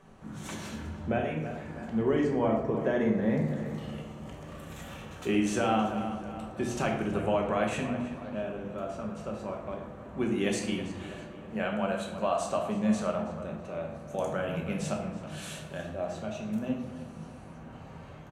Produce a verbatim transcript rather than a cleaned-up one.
Matty, and the reason why I put that in there is um, just to take a bit of the vibration out of uh, some of the stuff like, like with the Esky. You know, I might have some glass stuff in there, so I don't want that uh, vibrating against something and uh, smashing in there.